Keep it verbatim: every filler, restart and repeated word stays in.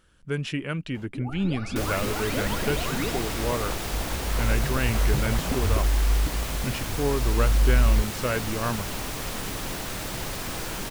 Then she emptied the conveniences out of it and fetched me full of water, and I drank and then stood up, and she poured the rest down inside the armor.